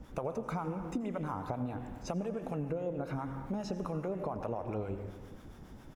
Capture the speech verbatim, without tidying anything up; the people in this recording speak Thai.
แต่ว่าทุกครั้งที่มีปัญหากันเนี่ยฉันไม่ได้เป็นคนเริ่มนะคะแม่ฉันเป็นคนเริ่มก่อนตลอดเลย